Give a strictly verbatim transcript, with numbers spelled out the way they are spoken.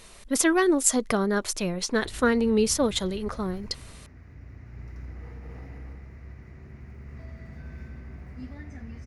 Mister Reynolds had gone upstairs, not finding me socially inclined.